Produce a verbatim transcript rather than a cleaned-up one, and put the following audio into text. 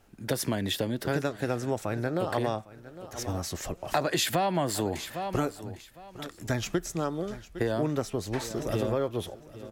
Das meine ich damit halt. Okay, okay, dann sind wir auf einen Nenner, okay. aber das war das so voll oft. Aber ich war mal so. War mal so. Dein Spitzname, ja. ohne dass du das wusstest, also ja. weil du das